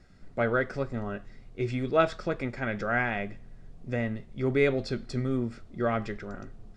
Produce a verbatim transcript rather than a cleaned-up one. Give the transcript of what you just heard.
by right-clicking on it. If you left-click and kind of drag, then you'll be able to, to move your object around.